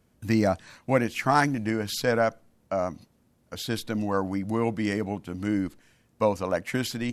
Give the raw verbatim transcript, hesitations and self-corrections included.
The uh, what it's trying to do is set up um, a system where we will be able to move both electricity